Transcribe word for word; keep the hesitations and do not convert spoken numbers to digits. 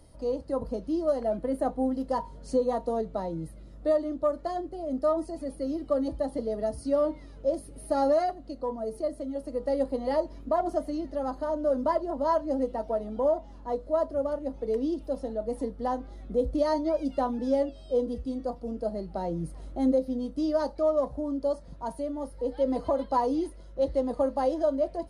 que este objetivo de la empresa pública llegue a todo el país. Pero lo importante entonces es seguir con esta celebración, es saber que, como decía el señor secretario general, vamos a seguir trabajando en varios barrios de Tacuarembó. Hay cuatro barrios previstos en lo que es el plan de este año y también en distintos puntos del país. En definitiva, todos juntos hacemos este mejor país, este mejor país donde esto